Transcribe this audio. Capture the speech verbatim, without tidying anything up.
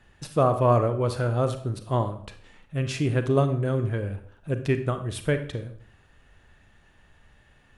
Varvara was her husband's aunt, and she had long known her and did not respect her.